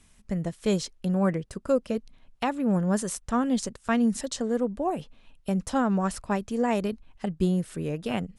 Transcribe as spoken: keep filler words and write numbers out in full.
opened the fish in order to cook it, everyone was astonished at finding such a little boy, and Tom was quite delighted at being free again.